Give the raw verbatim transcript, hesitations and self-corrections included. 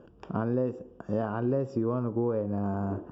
unless ya unless you want to go and uh